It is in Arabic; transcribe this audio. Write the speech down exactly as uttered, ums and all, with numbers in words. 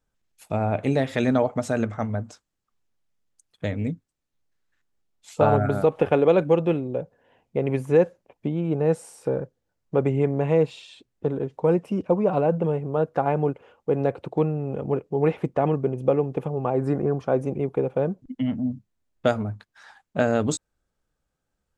فايه اللي هيخليني اروح مثلا لمحمد؟ فاهمني؟ ف فاهمك بالظبط. خلي بالك برضو ال... يعني بالذات في ناس آه، ما بيهمهاش ال- الكواليتي قوي على قد ما يهمها التعامل، وانك تكون مر- مريح في التعامل بالنسبه لهم، تفهم هم عايزين ايه ومش عايزين ايه وكده، فاهم. م- م. فاهمك. آه بص،